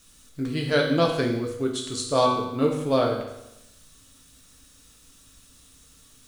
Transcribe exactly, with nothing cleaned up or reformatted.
and he had nothing with which to stop it, no flag.